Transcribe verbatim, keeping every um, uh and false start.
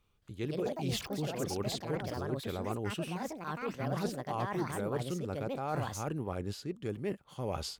ییٚلہِ بہٕ East coast roads پیٹھ گٲڑۍ چلاوان اوسُس، محض آٹو ڈرائیور سٕنٛد لگاتار ہارن واینہٕ سۭتۍ ڈٔلۍ مےٚ حواس۔